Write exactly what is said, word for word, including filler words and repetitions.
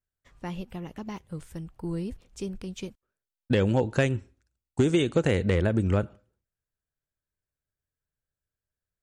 Và hẹn gặp lại các bạn ở phần cuối trên kênh Chuyện. Để ủng hộ kênh, quý vị có thể để lại bình luận